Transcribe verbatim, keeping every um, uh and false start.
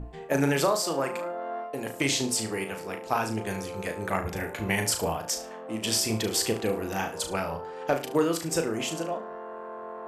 And then there's also like an efficiency rate of like plasma guns you can get in Guard with their command squads. You just seem to have skipped over that as well. Have, were those considerations at all?